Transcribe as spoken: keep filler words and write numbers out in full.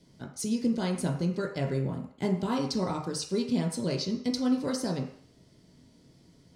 so you can find something for everyone. And Viator offers free cancellation and twenty-four seven